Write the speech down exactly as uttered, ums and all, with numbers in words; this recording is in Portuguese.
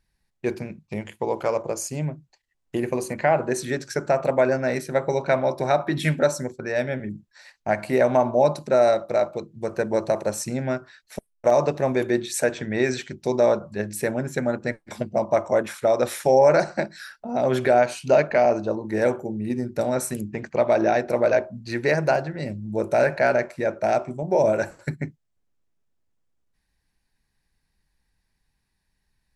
Eu tenho, tenho que colocar ela para cima. E ele falou assim, cara, desse jeito que você tá trabalhando aí, você vai colocar a moto rapidinho para cima. Eu falei, é, meu amigo, aqui é uma moto para para botar, botar para cima, fralda para um bebê de sete meses, que toda hora, de semana em semana tem que comprar um pacote de fralda, fora ah, os gastos da casa, de aluguel, comida. Então, assim, tem que trabalhar e trabalhar de verdade mesmo. Botar a cara aqui, a tapa e vambora.